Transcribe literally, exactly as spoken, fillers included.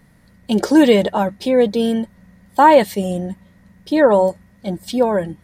Included are pyridine, thiophene, pyrrole, and furan.